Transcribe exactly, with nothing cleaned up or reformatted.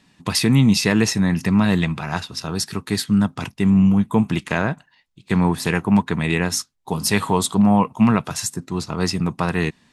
pasión inicial es en el tema del embarazo, ¿sabes? Creo que es una parte muy complicada y que me gustaría como que me dieras consejos, cómo, cómo la pasaste tú, ¿sabes? Siendo padre.